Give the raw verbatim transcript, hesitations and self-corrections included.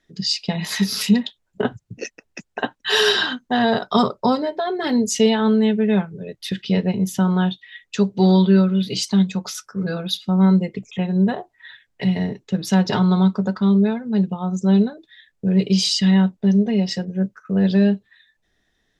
da şikayet etti. Ee, O, o nedenle hani şeyi anlayabiliyorum, böyle Türkiye'de insanlar çok boğuluyoruz, işten çok sıkılıyoruz falan dediklerinde e, tabii sadece anlamakla da kalmıyorum. Hani bazılarının böyle iş hayatlarında yaşadıkları